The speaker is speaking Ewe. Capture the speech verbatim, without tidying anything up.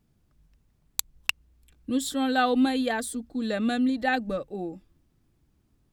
Nusrɔ̃lawo meya suku le memliɖagbe o.